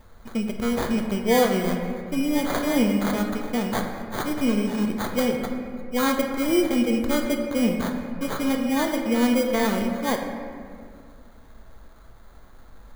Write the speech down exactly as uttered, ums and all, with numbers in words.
In the person of the warrior, whom you have slain in self-defense, signally he escaped, while the crude and imperfect things, which you have none of yonder valley cut,